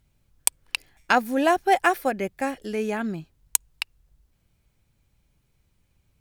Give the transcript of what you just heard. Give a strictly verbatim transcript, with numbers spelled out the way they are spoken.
Avu la ƒe afɔ ɖeka le yame.